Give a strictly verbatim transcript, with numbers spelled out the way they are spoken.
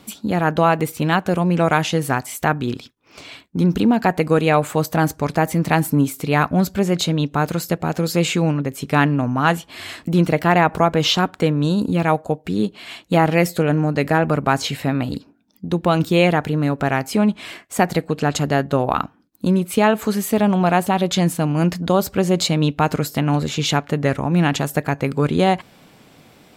iar a doua destinată romilor așezați, stabili. Din prima categorie au fost transportați în Transnistria unsprezece mii patru sute patruzeci și unu de țigani nomazi, dintre care aproape șapte mii erau copii, iar restul în mod egal bărbați și femei. După încheierea primei operațiuni, s-a trecut la cea de-a doua. Inițial fuseseră numărați la recensământ douăsprezece mii patru sute nouăzeci și șapte de romi în această categorie,